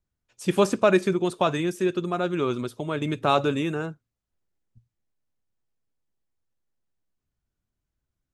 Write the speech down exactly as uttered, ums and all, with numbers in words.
Se fosse parecido com os quadrinhos, seria tudo maravilhoso, mas como é limitado ali, né?